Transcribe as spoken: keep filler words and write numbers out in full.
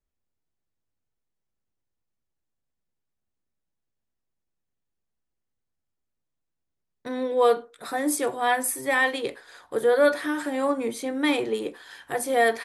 嗯，我很喜欢斯嘉丽，我觉得她很有女性魅力，而且